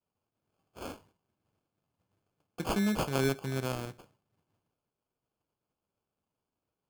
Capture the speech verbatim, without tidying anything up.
Почему человек умирает?